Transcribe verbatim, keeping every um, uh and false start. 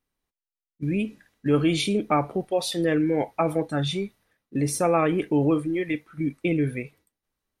Oui, le régime a proportionnellement avantagé les salariés aux revenus les plus élevés.